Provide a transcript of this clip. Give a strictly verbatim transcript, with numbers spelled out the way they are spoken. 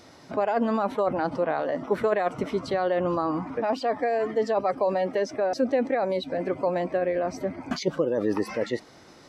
Cumpărat numai flori naturale, cu flori artificiale nu m-am. Așa că degeaba comentez, că suntem prea mici pentru comentariile astea. Ce părere aveți despre acest